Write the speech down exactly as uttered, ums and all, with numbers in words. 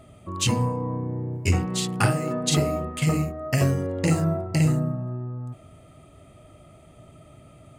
G H I J K L M N